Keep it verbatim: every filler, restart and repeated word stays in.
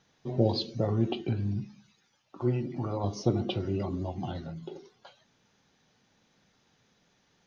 He was buried in Green River Cemetery on Long Island.